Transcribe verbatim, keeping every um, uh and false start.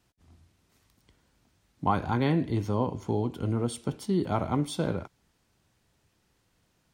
Mae angen iddo fod yn yr ysbyty ar amser.